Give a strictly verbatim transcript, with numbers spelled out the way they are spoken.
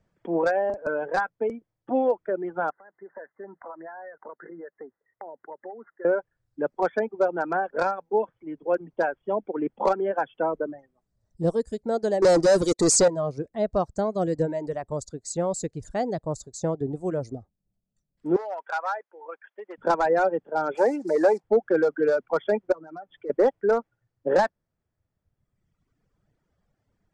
pourrait euh, rapper pour que mes enfants puissent acheter une première propriété. On propose que le prochain gouvernement rembourse les droits de mutation pour les premiers acheteurs de maisons. Le recrutement de la main-d'œuvre est aussi un enjeu important dans le domaine de la construction, ce qui freine la construction de nouveaux logements. Nous, on travaille pour recruter des travailleurs étrangers, mais là, il faut que le, le prochain gouvernement du Québec, là, rapide